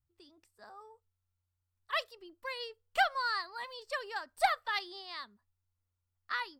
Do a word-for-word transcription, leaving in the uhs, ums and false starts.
think so. I can be brave. Come on, let me show you how tough I am. I